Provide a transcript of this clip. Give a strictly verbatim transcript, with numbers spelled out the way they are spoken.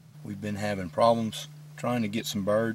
We've been having problems trying to get some birds.